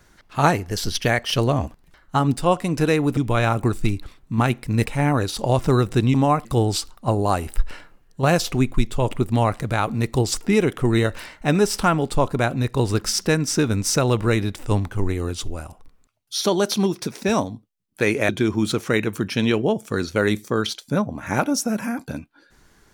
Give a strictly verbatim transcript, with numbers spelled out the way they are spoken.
Hi, this is Jack Shalom. I'm talking today with new biography, Mike Nick Harris, author of the new Nichols, A Life. Last week we talked with Mark about Nichols' theater career, and this time we'll talk about Nichols' extensive and celebrated film career as well. So let's move to film. They add to Who's Afraid of Virginia Woolf for his very first film. How does that happen?